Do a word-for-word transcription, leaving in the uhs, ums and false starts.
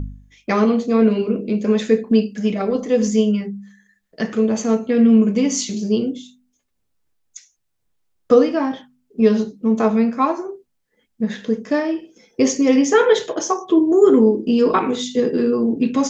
Ela não tinha o número, então, mas foi comigo pedir à outra vizinha a perguntar se ela tinha o número desses vizinhos para ligar. E eles não estavam em casa, eu expliquei. E a senhora disse, ah, mas salto o muro. E eu, ah, mas eu, eu e posso